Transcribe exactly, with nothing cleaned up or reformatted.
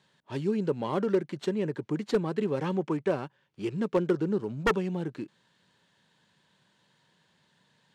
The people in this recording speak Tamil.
ஐயோ, இந்த மாடுலர் கிச்சன் எனக்கு பிடிச்ச மாதிரி வராம போயிட்டா என்ன பண்றதுன்னு ரொம்ப பயமா இருக்கு.